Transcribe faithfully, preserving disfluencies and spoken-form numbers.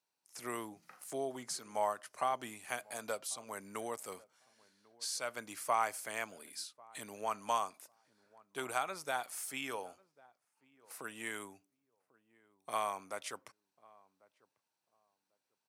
through four weeks in March, probably ha- end up somewhere north of seventy-five families in one month. Dude, how does that feel for you um, that you're